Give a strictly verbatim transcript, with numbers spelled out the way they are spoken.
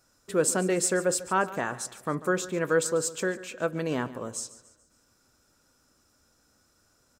to a Sunday Service podcast from First Universalist Church of Minneapolis.